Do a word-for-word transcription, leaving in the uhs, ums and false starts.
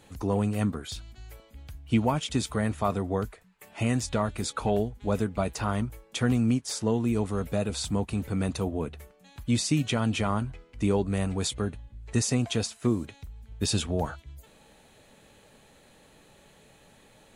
glowing embers. He watched his grandfather work, hands dark as coal, weathered by time, turning meat slowly over a bed of smoking pimento wood. "You see, John John," the old man whispered, "this ain't just food. This is war."